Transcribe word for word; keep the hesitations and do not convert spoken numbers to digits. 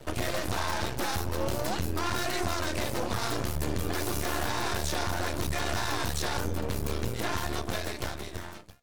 porque levanta. Marihuana que fumar, la cucaracha, la cucaracha, ya no puede caminar.